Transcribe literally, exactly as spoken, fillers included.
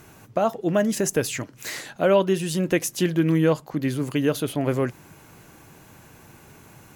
part aux manifestations. Alors des usines textiles de New York où des ouvrières se sont révoltées